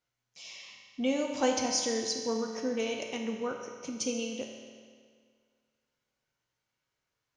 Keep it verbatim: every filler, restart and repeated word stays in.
New playtesters were recruited and work continued.